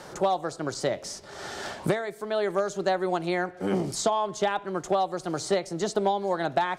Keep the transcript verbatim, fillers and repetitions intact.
twelve, verse number six. Very familiar verse with everyone here. Psalm chapter number twelve, verse number six. In just a moment, we're going to back